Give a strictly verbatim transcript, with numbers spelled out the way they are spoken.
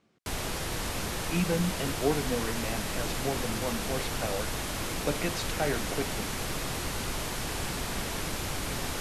Even an ordinary man has more than one horsepower, but gets tired quickly.